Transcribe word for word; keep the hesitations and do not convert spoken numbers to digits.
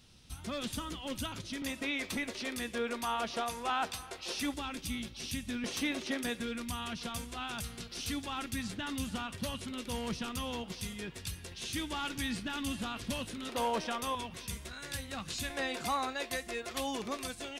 Hövsan ocaq kimidir, pir kimidir maşallah. Kişi var ki kişidir, şir kimidir maşallah. Kişi var bizdən uzaq, tosunu doğuşana oxşayır. Kişi var bizdən uzaq, tosunu doğuşana oxşayır. Yaxşı meyxana gedir, ruhumuzun